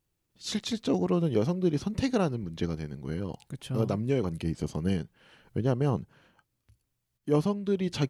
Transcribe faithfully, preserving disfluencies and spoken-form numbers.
실질적으로는 여성들이 선택을 하는 문제가 되는 거예요. 그쵸. 남녀의 관계에 있어서는. 왜냐하면 여성들이 자,